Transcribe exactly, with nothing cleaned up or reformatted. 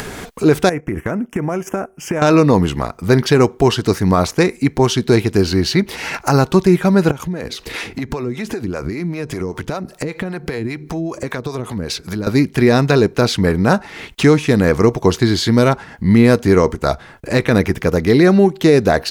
Λεφτά υπήρχαν και μάλιστα σε άλλο νόμισμα. Δεν ξέρω πόσοι το θυμάστε ή πόσοι το έχετε ζήσει, αλλά τότε είχαμε δραχμές. Υπολογίστε δηλαδή, μία τυρόπιτα έκανε περίπου εκατό δραχμές, δηλαδή τριάντα λεπτά σημερινά και όχι ένα ευρώ που κοστίζει σήμερα μία τυρόπιτα. Έκανα και την καταγγελία μου και εντάξει,